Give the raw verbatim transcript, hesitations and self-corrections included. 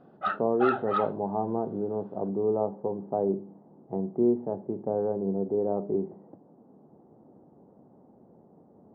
Stories about Mohamed Yunus Abdullah Som Said and T. Sasitharan in a database.